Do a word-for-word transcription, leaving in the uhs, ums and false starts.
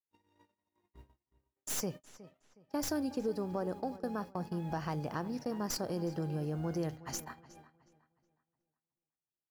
سه. کسانی که به دنبال عمق مفاهیم و حل عمیق مسائل دنیای مدرن هستند.